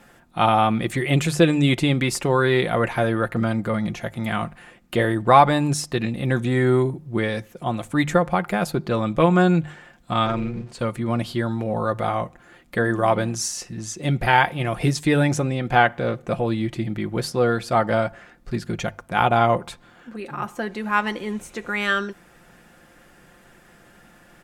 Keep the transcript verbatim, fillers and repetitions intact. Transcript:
Um, if you're interested in the U T M B story, I would highly recommend going and checking out Gary Robbins. Did an interview with on the Free Trail podcast with Dylan Bowman. Um, so if you want to hear more about Gary Robbins, his impact, you know, his feelings on the impact of the whole U T M B Whistler saga, please go check that out. We also do have an Instagram.